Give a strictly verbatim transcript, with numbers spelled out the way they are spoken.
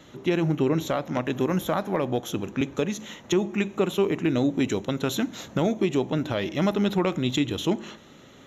અત્યારે હું ધોરણ સાત માટે ધોરણ સાત વાળા બોક્સ ઉપર ક્લિક કરીશ। જેવું ક્લિક કરશો એટલે નવું પેજ ઓપન થશે। નવું પેજ ઓપન થાય એમાં તમે થોડાક નીચે જશો